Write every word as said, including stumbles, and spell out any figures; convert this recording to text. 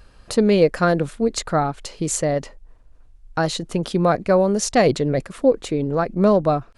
"To me, a kind of witchcraft," he said. "I should think you might go on the stage and make a fortune, like Melba."